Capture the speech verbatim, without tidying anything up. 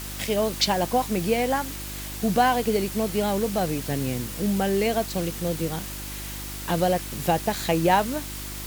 כשהלקוח מגיע אליו, הוא בא הרי כדי לקנות דירה, הוא לא בא והתעניין. הוא מלא רצון לקנות דירה, אבל, ואתה חייב